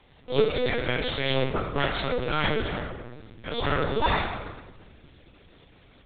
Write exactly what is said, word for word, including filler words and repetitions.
looking at that same progressive knife and learn